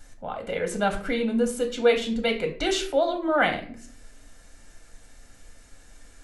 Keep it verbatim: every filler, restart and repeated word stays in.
Why, there's enough cream in this situation to make a dish full of meringues.